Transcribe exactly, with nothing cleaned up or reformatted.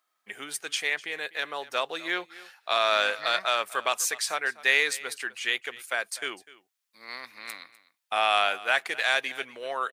who's the champion at M L W uh, uh, uh, for about six hundred days, Mister Jacob Fatu. Mm-hmm. Uh, that could add even more